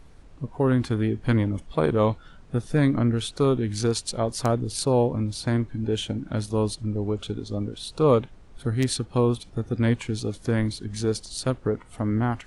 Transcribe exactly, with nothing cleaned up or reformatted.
According to the opinion of Plato, the thing understood exists outside the soul in the same condition as those under which it is understood, for he supposed that the natures of things exist separate from matter.